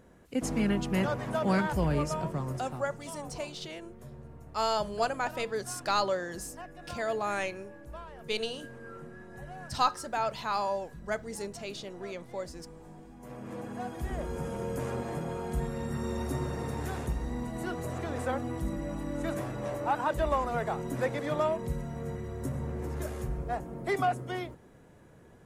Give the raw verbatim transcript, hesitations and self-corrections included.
its management, or employees of Rollins College. Of representation, um, one of my favorite scholars, Caroline Finney, talks about how representation reinforces. Excuse me, sir. Excuse me. How, how'd your loan ever go? Did they give you a loan? He must be